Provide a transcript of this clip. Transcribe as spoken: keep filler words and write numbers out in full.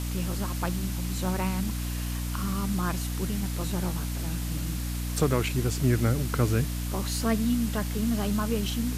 v jeho západním obzorem a Mars bude nepozorovatelný. Co další vesmírné úkazy? Posledním takým zajímavějším